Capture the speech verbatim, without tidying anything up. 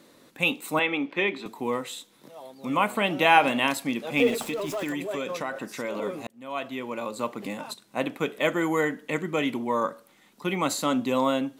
Paint flaming pigs, of course. When my friend Davin asked me to paint his fifty-three foot tractor trailer, I had no idea what I was up against. I had to put everywhere, everybody to work, including my son Dylan,